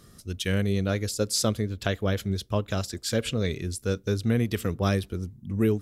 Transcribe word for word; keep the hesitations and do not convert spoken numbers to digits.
the journey. And I guess that's something to take away from this podcast exceptionally, is that there's many different ways, but the real